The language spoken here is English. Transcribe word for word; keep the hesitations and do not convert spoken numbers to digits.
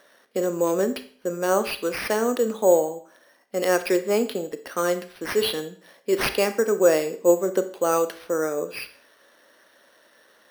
In a moment the mouse was sound and whole, and after thanking the kind physician, it scampered away over the plowed furrows.